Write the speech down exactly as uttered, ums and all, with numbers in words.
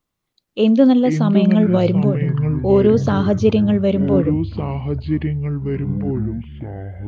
എന്തു നല്ല എന്തു സമയങ്ങൾ നല്ല വരുമ്പോഴും, സമയങ്ങൾ ഓരോ വരുമ്പോഴും, സാഹചര്യങ്ങൾ വരുമ്പോഴും ഓരോ സാഹചര്യങ്ങൾ വരുമ്പോഴും